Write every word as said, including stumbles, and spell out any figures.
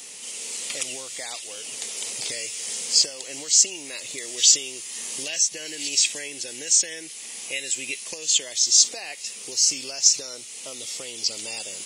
and work outward. Okay, so, and we're seeing that here. We're seeing less done in these frames on this end, and as we get closer, I suspect we'll see less done on the frames on that end.